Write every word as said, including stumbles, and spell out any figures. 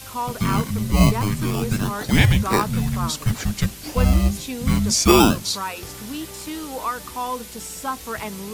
called out from the depths of his heart to God the Father. When we choose to follow Christ, we too are called to suffer and